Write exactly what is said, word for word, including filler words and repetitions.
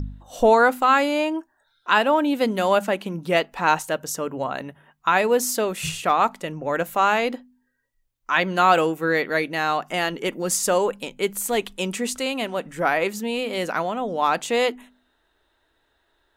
horrifying. I don't even know if I can get past episode one. I was so shocked and mortified. I'm not over it right now, and it was so, it's like interesting, and what drives me is I want to watch it